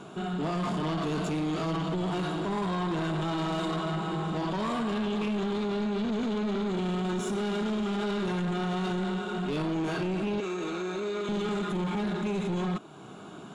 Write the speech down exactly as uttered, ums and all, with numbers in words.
وأخرجت الأرض أثقالها وقال الإنسان ما لها يومئذ تحدث